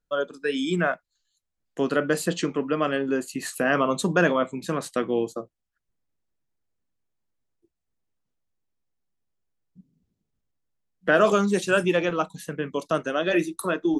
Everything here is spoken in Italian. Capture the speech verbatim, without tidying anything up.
le proteine, potrebbe esserci un problema nel sistema. Non so bene come funziona sta cosa. Però non c'è da dire che l'acqua è sempre importante. Magari siccome tu